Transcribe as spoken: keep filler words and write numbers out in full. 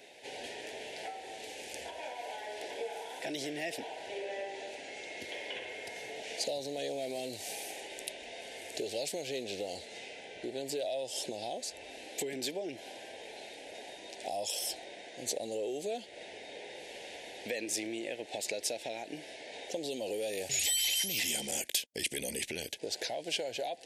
Kann ich Ihnen helfen? Sagen Sie mal, junger Mann, das Waschmaschinchen da, gehören Sie auch nach Haus? Wohin Sie wollen. Auch ans andere Ufer? Werden Sie mir Ihre Postleitzahl verraten? Kommen Sie mal rüber hier. Mediamarkt. Ich bin doch nicht blöd. Das kaufe ich euch ab.